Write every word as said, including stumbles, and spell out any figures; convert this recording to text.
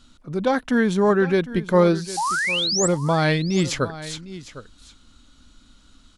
The doctor has ordered it because one of my knees hurts.